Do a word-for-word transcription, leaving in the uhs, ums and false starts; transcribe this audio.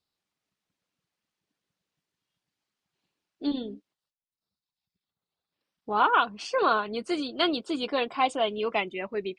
嗯，哇，是吗？你自己，那你自己个人开起来，你有感觉会比